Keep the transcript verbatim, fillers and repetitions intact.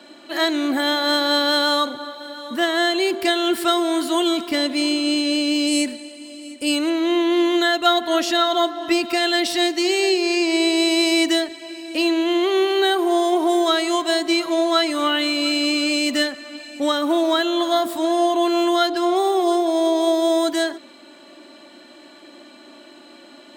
الأنهار ذلك الفوز الكبير إن بطش ربك لشديد إنه هو يبدئ ويعيد وهو الغفور الودود